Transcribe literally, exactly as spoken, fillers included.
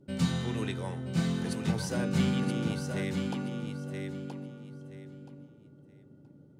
Pour nous les grands, responsabilité.